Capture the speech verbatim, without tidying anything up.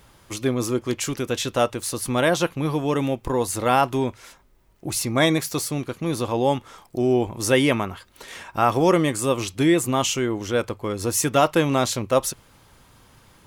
Завжди ми звикли чути та читати в соцмережах. Ми говоримо про зраду у сімейних стосунках, ну і загалом у взаєминах. А говоримо, як завжди, з нашою вже такою завсідатою нашим та